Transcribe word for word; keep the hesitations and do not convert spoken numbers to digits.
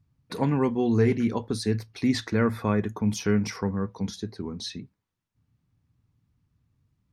Would the honourable lady opposite please clarify the concerns from her constituency?